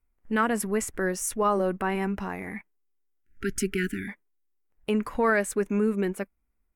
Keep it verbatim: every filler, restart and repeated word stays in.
not as whispers swallowed by empire, but together, in chorus with movements